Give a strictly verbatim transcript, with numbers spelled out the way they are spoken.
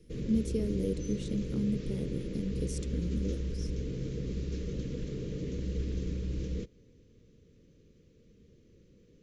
Mitya laid Grushenka on the bed and kissed her on the lips.